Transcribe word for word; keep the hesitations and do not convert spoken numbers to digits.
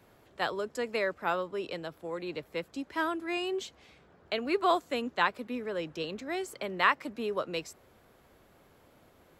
that looked like they were probably in the forty to fifty pound range. And we both think that could be really dangerous, and that could be what makes